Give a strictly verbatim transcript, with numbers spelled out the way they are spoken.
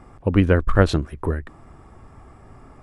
I'll be there presently, Greg.